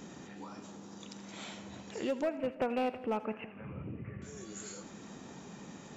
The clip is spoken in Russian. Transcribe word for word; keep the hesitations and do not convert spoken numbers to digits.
Любовь заставляет плакать.